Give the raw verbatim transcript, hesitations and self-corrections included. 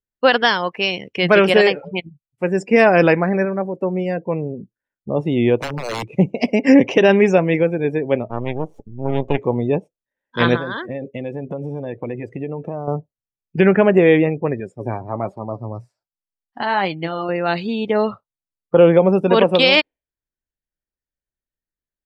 ¿Verdad? ¿O qué? Que de Para qué era la usted, imagen. pues es que, ah, la imagen era una foto mía con unos idiotas ahí que que eran mis amigos en ese bueno, amigos, muy entre comillas, en ese Ajá. en en ese entonces en el colegio. Es que yo nunca yo nunca me llevé bien con ellos, o sea, jamás, jamás, jamás. Ay, no, me imagino. Pero digamos, ¿a usted le ¿Por pasó qué? algo?